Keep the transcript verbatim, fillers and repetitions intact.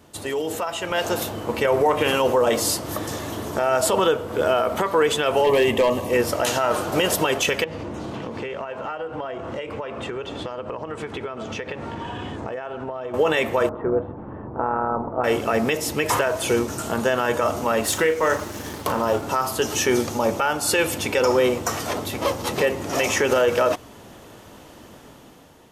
It's the old-fashioned method, okay, of working in over ice. Uh, some of the uh, preparation I've already done is I have minced my chicken. Okay, I've added my egg white to it, so I had about one hundred fifty grams of chicken. I added my one egg white to it. Um, I, I mixed, mixed that through, and then I got my scraper and I passed it through my band sieve to get away, to, to get make sure that I got